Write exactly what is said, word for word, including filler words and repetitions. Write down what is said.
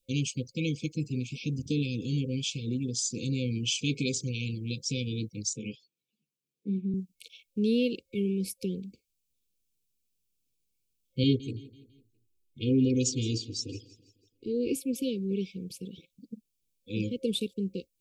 انا مش مقتنع بفكره ان في حد طلع على القمر ومشي عليه، بس انا مش فاكر اسم العالم، لا صعبه جدا الصراحه. مهم. نيل أرمسترونج. ممكن. اول مره اسمع اسمه الصراحه. هو اسمه صعب ورخم بصراحة، آه. حتى مش عارفة انطق.